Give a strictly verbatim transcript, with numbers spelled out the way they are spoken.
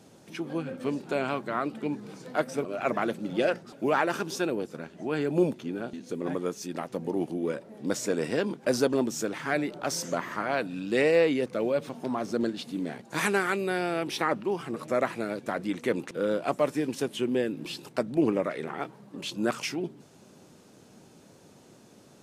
شوفوا فهمت هكا عندكم اكثر من أربعة آلاف مليار وعلى خمس سنوات راه وهي ممكنه. الزمن المدرسي نعتبروه هو مساله هام. الزمن المدرسي الحالي اصبح لا يتوافق مع الزمن الاجتماعي. احنا عندنا مش نعدلوه، احنا اقترحنا تعديل كامل ابارتير من ست سيمان مش نقدموه للراي العام، مش نناقشوه.